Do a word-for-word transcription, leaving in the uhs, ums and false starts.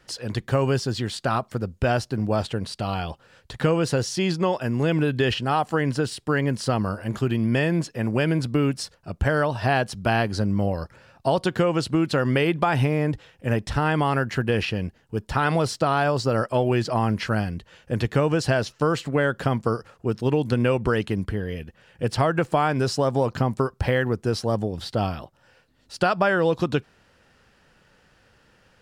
and Tecovas is your stop for the best in Western style. Tecovas has seasonal and limited edition offerings this spring and summer, including men's and women's boots, apparel, hats, bags, and more. All Tecovas boots are made by hand in a time-honored tradition with timeless styles that are always on trend. And Tecovas has first wear comfort with little to no break-in period. It's hard to find this level of comfort paired with this level of style. Stop by your local Tecovas.